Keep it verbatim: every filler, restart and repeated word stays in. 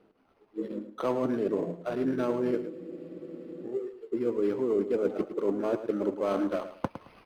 Kabonero ari nawe uyoboye ihuriro ry'abadiplomate mu Rwanda.